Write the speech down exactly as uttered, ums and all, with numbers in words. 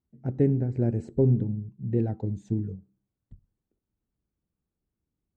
Atendas la respondon de la konsulo.